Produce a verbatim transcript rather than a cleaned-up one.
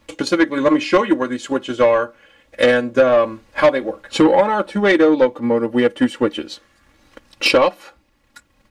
Specifically, let me show you where these switches are and um, how they work. So on our two eighty locomotive, we have two switches. Chuff